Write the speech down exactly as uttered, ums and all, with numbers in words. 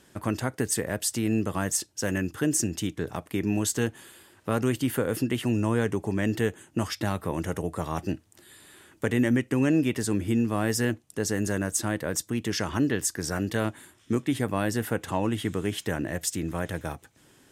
Kontakte zu Epstein bereits seinen Prinzentitel abgeben musste, war durch die Veröffentlichung neuer Dokumente noch stärker unter Druck geraten. Bei den Ermittlungen geht es um Hinweise, dass er in seiner Zeit als britischer Handelsgesandter möglicherweise vertrauliche Berichte an Epstein weitergab.